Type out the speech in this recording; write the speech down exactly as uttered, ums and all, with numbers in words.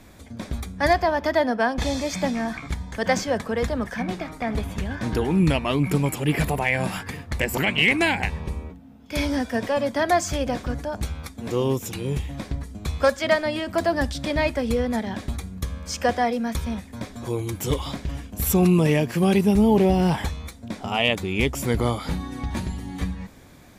あなたはただの番犬でしたが、私はこれでも神だったんですよ。どんなマウントの取り方だよ。ペソが逃げんな。手がかかる魂だこと。どうする？こちらの言うことが聞けないというなら仕方ありません。ほんとそんな役割だな俺は。早く イーエックス でか。